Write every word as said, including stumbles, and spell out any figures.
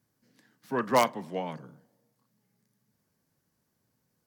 for a drop of water.